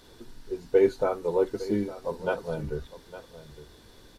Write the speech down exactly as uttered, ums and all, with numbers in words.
is based on the legacy of Netlander.